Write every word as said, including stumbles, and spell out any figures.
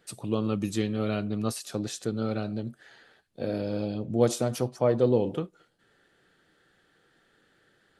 nasıl kullanılabileceğini öğrendim, nasıl çalıştığını öğrendim. Ee, bu açıdan çok faydalı oldu.